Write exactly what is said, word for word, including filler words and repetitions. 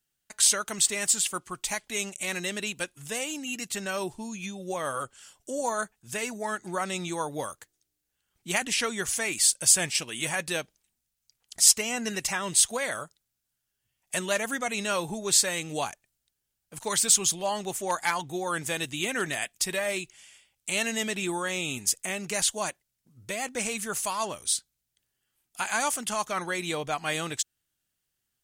circumstances for protecting anonymity, but they needed to know who you were, or they weren't running your work. You had to show your face, essentially. You had to stand in the town square and let everybody know who was saying what. Of course, this was long before Al Gore invented the internet. Today, anonymity reigns, and guess what? Bad behavior follows. I, I often talk on radio about my own experience.